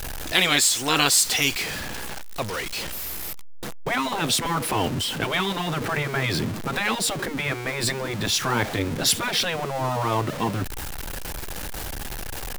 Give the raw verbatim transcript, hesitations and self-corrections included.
Anyways, let us take a break. We all have smartphones, and we all know they're pretty amazing, but they also can be amazingly distracting, especially when we're around other